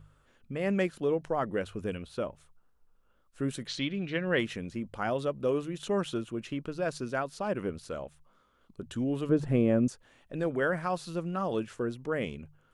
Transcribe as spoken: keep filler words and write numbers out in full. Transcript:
Man makes little progress within himself. Through succeeding generations, he piles up those resources which he possesses outside of himself, the tools of his hands, and the warehouses of knowledge for his brain,